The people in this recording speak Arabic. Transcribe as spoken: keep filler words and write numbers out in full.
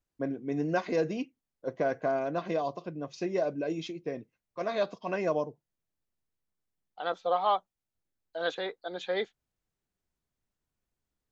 من من الناحيه دي، ك كناحيه اعتقد نفسيه قبل اي شيء تاني، كناحيه تقنيه برضه. انا بصراحه انا شايف انا شايف